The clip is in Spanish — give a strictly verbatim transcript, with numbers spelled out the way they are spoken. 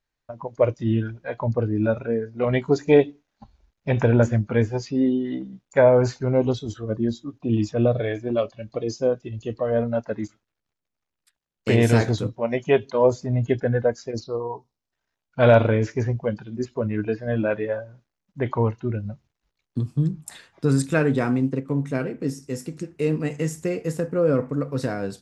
a compartir, a compartir las redes. Lo único es que entre las empresas y cada vez que uno de los usuarios utiliza las redes de la otra empresa, tiene que pagar una tarifa. Pero se Exacto. supone que todos tienen que tener acceso a las redes que se encuentren disponibles en el área de cobertura, ¿no? Ujú. Entonces, claro, ya me entré con Claro y pues es que cl- em, este, este proveedor, por lo- o sea,